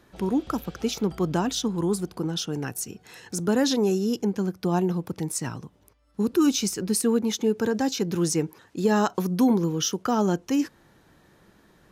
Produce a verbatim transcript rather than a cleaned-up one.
Порука фактично подальшого розвитку нашої нації, збереження її інтелектуального потенціалу. Готуючись до сьогоднішньої передачі, друзі, я вдумливо шукала тих,